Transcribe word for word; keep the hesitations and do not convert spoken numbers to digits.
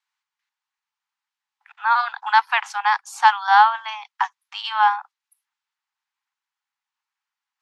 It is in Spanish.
No, una una persona saludable, activa.